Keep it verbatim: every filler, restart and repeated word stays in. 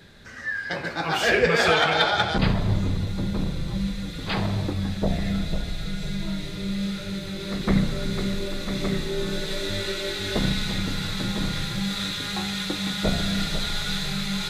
I'm, I'm shitting myself, man.